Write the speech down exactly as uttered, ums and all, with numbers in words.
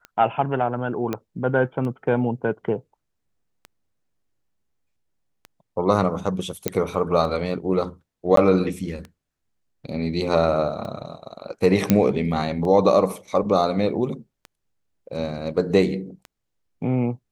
على الحرب العالمية الأولى بدأت سنة كام وانتهت كام؟ والله انا ما بحبش افتكر الحرب العالميه الاولى ولا اللي فيها. يعني ليها تاريخ مؤلم معايا لما بقعد اقرا في الحرب العالميه الاولى. أه بتضايق. امم